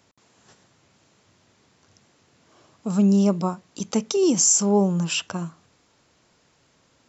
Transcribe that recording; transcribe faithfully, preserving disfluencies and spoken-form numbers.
в небо и такие солнышко